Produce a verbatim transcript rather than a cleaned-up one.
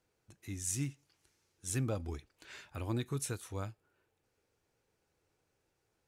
et Zi, Zimbabwe. Alors on écoute cette fois